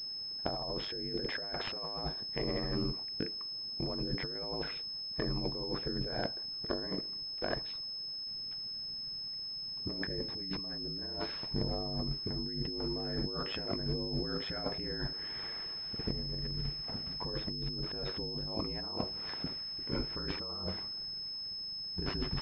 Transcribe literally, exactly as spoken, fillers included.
I'll show you the track saw and the, one of the drills, and we'll go through that. Alright, thanks. Okay, please mind the mess. Um, I'm redoing my workshop, my little workshop here. And of course I'm using the Festool to help me out. But first off, this is